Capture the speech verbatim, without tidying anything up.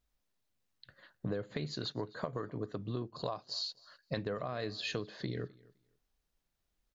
Their faces were covered with blue cloths, and their eyes showed fear.